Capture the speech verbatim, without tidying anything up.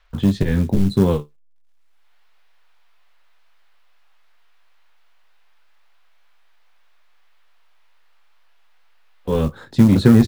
之前工作我经历，虽然